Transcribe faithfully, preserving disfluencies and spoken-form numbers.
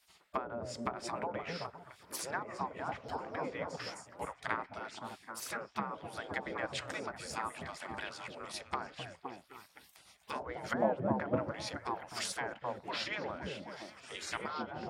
para a separação do lixo, desenhados aliás por mendigos, burocratas, sentados em gabinetes climatizados das empresas municipais. Ao invés da Câmara Municipal oferecer mochilas e chamar